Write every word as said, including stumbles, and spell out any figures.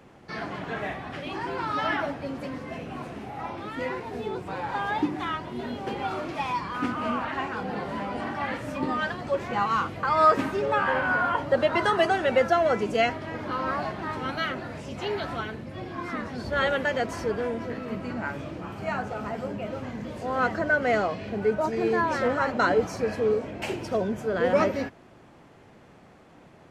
哇，那么多条啊！好新啊！别别动，别动，你们别撞我，姐姐。好，转嘛，使劲就转。是啊，要不然大家吃真的是没地盘。最好小孩不用给动。哇，看到没有？肯德基吃汉堡又吃出虫子来了。